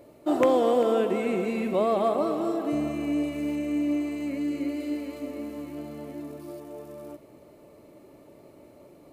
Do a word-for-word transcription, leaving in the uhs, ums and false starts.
बारी बारी